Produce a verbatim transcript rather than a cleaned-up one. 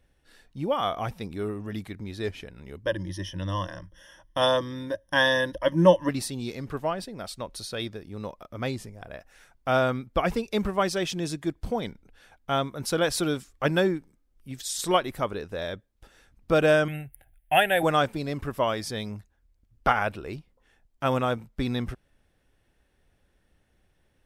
You are. I think you're a really good musician. You're a better musician than I am. Um, and I've not really seen you improvising. That's not to say that you're not amazing at it. Um, but I think improvisation is a good point. Um, and so let's sort of, I know you've slightly covered it there, but um, I know when I've been improvising badly and when I've been improvising